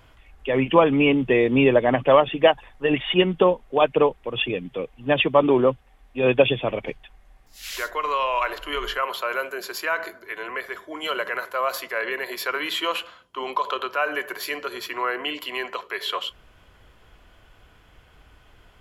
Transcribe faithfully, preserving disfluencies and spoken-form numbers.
que habitualmente mide la canasta básica, del ciento cuatro por ciento. Ignacio Pandulo dio detalles al respecto. De acuerdo al estudio que llevamos adelante en CESIAC, en el mes de junio la canasta básica de bienes y servicios tuvo un costo total de trescientos diecinueve mil quinientos pesos.